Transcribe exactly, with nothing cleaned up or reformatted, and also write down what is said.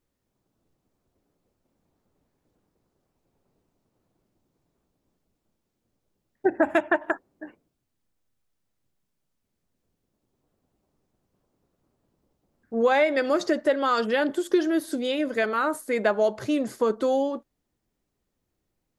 Ouais, mais moi, j'étais tellement jeune. Tout ce que je me souviens vraiment, c'est d'avoir pris une photo